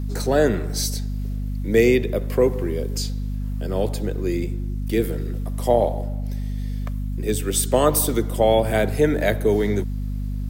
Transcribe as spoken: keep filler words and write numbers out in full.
cleansed, made appropriate, and ultimately given a call. And his response to the call had him echoing the